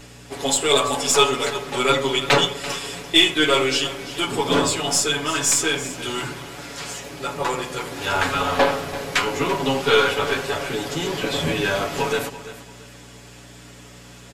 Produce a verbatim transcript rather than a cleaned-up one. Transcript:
pour construire l'apprentissage de l'algorithmie et de la logique de programmation en C M un et C M deux. La parole est à vous. Bien, ben, bonjour, donc euh, je m'appelle Pierre Plonicki, je suis euh, prof d'informatique.